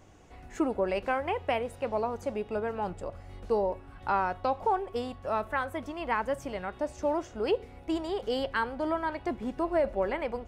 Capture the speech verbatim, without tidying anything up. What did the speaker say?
শুরু করলো। এই কারণে প্যারিসকে বলা হচ্ছে বিপ্লবের মঞ্চ। তো তখন এই ফ্রান্সের যিনি রাজা ছিলেন অর্থাৎ ষোড়শ লুই, তিনি এই আন্দোলন অনেকটা ভীত হয়ে পড়লেন এবং